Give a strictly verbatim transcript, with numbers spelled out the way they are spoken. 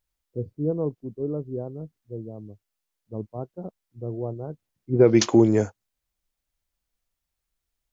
Teixien el cotó i les llanes de llama, d'alpaca, de guanac i de vicunya.